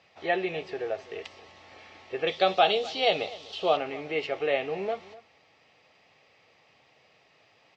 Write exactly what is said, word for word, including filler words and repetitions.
e all'inizio della stessa. Le tre campane insieme suonano invece a plenum